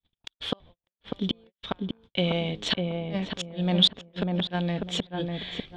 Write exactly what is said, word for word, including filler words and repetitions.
lige fra øh, manuskripterne til